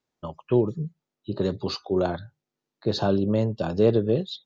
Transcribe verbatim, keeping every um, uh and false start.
nocturn i crepuscular que s'alimenta d'herbes